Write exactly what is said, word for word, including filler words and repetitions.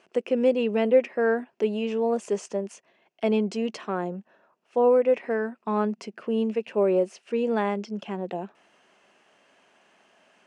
The committee rendered her the usual assistance, and in due time forwarded her on to Queen Victoria's free land in Canada.